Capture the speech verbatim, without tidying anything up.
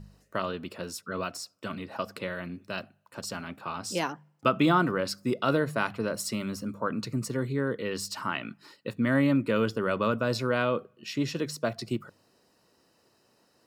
probably because robots don't need healthcare and that cuts down on costs. Yeah. But beyond risk, the other factor that seems important to consider here is time. If Miriam goes the robo-advisor route, she should expect to keep her